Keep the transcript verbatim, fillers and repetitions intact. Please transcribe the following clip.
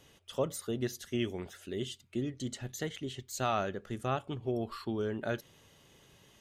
Trotz Registrierungspflicht gilt die tatsächliche Zahl der privaten Hochschulen als